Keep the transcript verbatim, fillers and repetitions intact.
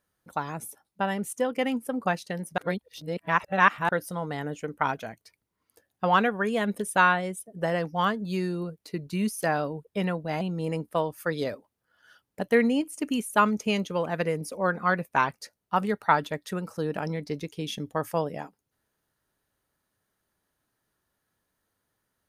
class, but I'm still getting some questions about reaching a personal management project. I want to re-emphasize that I want you to do so in a way meaningful for you. But there needs to be some tangible evidence or an artifact of your project to include on your Digication portfolio.